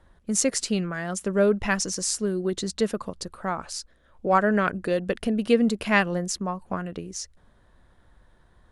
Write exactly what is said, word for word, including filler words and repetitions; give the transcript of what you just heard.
In sixteen miles, the road passes a slough which is difficult to cross. Water not good, but can be given to cattle in small quantities.